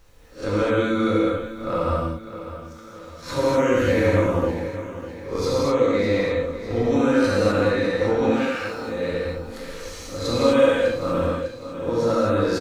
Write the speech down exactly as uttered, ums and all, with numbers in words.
정말 그 어, 서로를 배려하고 서로에게 복음을 전하는 복음을 네, 정말 어,